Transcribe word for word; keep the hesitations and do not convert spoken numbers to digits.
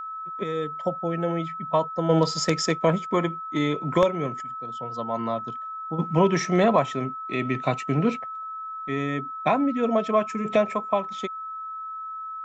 e, top oynamayı, ip atlamaması, seksek falan hiç böyle e, görmüyorum çocukları son zamanlardır. Bu- Bunu düşünmeye başladım e, birkaç gündür. E, ben mi diyorum acaba çocukken çok farklı